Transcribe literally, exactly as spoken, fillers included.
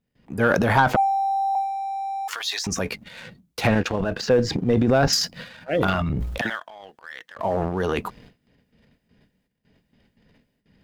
they're they're half first season's like ten or twelve episodes, maybe less. Right. Um, and they're all great. They're all really cool.